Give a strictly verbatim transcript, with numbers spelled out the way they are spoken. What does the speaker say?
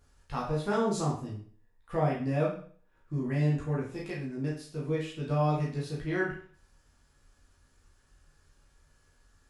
"Top has found something," cried Neb, who ran toward a thicket in the midst of which the dog had disappeared.